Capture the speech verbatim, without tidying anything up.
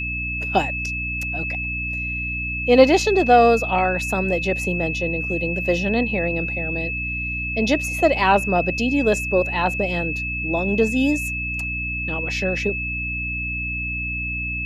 But, okay. In addition to those are some that Gypsy mentioned, including the vision and hearing impairment. And Gypsy said asthma, but Dee Dee lists both asthma and lung disease. Not sure she...